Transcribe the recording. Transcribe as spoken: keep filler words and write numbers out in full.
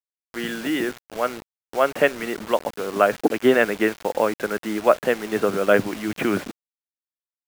relive one one ten minute block of your life again and again for all eternity, what ten minutes of your life would you choose?